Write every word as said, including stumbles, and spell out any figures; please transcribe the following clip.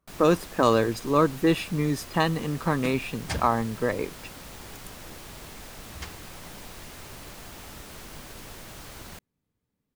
Both pillars, Lord Vishnu's ten incarnations, are engraved.